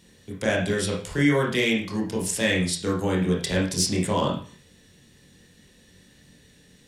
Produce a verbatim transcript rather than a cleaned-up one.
Ben, there's a preordained group of things they're going to attempt to sneak on.